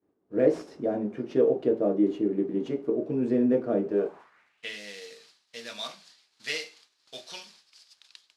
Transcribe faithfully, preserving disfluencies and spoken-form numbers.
REST, yani Türkçe ok yatağı diye çevrilebilecek ve okun üzerinde kaydığı e, eleman ve okun